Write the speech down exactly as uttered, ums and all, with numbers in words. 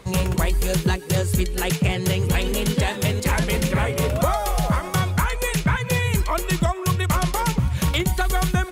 White girls, black girls, fit like canning, whining, jamming, jamming, grinding. Bam, bam, banging, banging. On the ground, look the bam bam. Instagram them.